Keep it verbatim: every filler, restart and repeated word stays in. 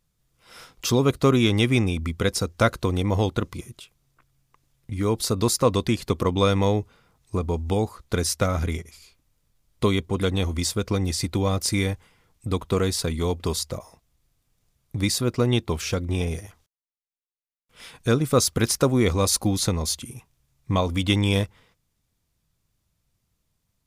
Človek, ktorý je nevinný, by predsa takto nemohol trpieť. Job sa dostal do týchto problémov, lebo Boh trestá hriech. To je podľa neho vysvetlenie situácie, do ktorej sa Job dostal. Vysvetlenie to však nie je. Elifaz predstavuje hlas skúseností. Mal videnie,